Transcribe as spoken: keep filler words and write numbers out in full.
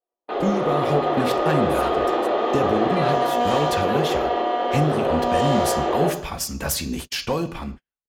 Überhaupt nicht einladend. Der Boden hat lauter Löcher. Henry und Ben müssen aufpassen, dass sie nicht stolpern